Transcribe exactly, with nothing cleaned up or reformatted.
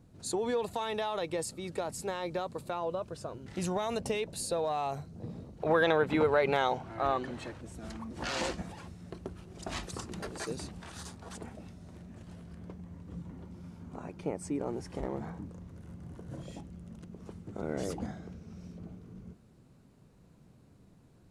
So we'll be able to find out, I guess, if he's got snagged up or fouled up or something. He's around the tape, so uh, we're gonna review it right now. All right, um, come check this out. See what this is. I can't see it on this camera. All right.